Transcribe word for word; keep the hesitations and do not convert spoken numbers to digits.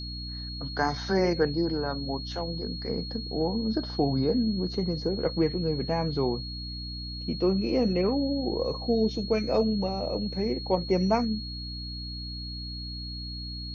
Cà phê gần như là một trong những cái thức uống rất phổ biến với trên thế giới và đặc biệt với người Việt Nam rồi. Thì tôi nghĩ là nếu ở khu xung quanh ông mà ông thấy còn tiềm năng